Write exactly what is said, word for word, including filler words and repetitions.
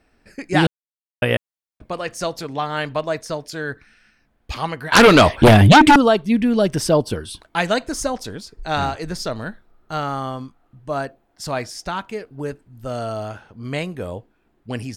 yeah. Oh, yeah. Bud Light Seltzer Lime, Bud Light Seltzer Pomegranate. I don't know. Yeah, you do like you do like the seltzers. I like the seltzers uh, in the summer, um, but so I stock it with the mango when he's